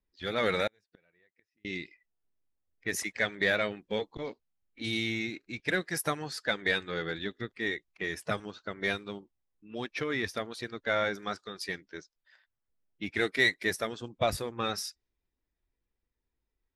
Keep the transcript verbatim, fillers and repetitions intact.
Yo la verdad esperaría que sí, que sí cambiara un poco y, y creo que estamos cambiando, Ever. Yo creo que, que estamos cambiando mucho y estamos siendo cada vez más conscientes. Y creo que, que estamos un paso más,